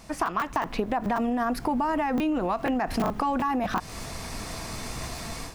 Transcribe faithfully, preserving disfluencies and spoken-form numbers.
สามารถจัดทริปแบบดำน้ำสกูบ้าไดวิ่งหรือว่าเป็นแบบสโนว์เกิลได้ไหมคะ